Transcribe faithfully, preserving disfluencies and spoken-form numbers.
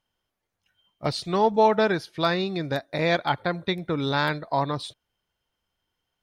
A snowboarder is flying in the air attempting to land on a snowboard.